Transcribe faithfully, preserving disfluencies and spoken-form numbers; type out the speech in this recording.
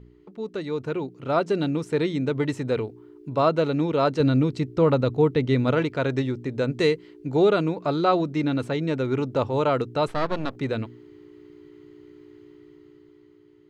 ರಜಪೂತ ಯೋಧರು ರಾಜನನ್ನು ಸೆರೆಯಿಂದ ಬಿಡಿಸಿದರು. ಬಾದಲನು ರಾಜನನ್ನು ಚಿತ್ತೋಡದ ಕೋಟೆಗೆ ಮರಳಿ ಕರೆದೊಯ್ಯುತ್ತಿದ್ದಂತೆ ಗೋರನು ಅಲ್ಲಾವುದ್ದೀನನ ಸೈನ್ಯದ ವಿರುದ್ಧ ಹೋರಾಡುತ್ತಾ ಸಾವನ್ನಪ್ಪಿದನು.